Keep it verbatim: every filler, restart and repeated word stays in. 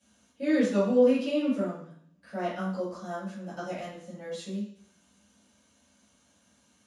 "Here's the hole he came from!" cried Uncle Clem from the other end of the nursery.